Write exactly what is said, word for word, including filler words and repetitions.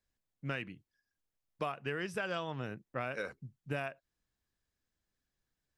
maybe. But there is that element, right, yeah. that